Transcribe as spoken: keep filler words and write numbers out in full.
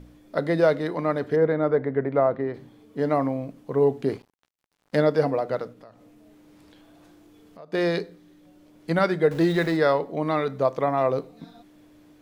ਅੱਗੇ ਜਾ ਕੇ ਉਹਨਾਂ ਨੇ ਫਿਰ ਇਹਨਾਂ ਦੇ ਅੱਗੇ ਗੱਡੀ ਲਾ ਕੇ ਇਹਨਾਂ ਨੂੰ ਰੋਕ ਕੇ ਇਹਨਾਂ 'ਤੇ ਹਮਲਾ ਕਰ ਦਿੱਤਾ ਅਤੇ ਇਹਨਾਂ ਦੀ ਗੱਡੀ ਜਿਹੜੀ ਆ ਉਹਨਾਂ ਦਾਤਰਾਂ ਨਾਲ